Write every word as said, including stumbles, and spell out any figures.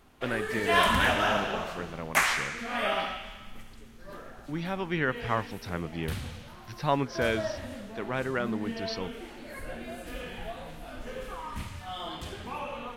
An idea that I want to offer and that I want to share. We have over here a powerful time of year. The Talmud says that right around the winter solstice,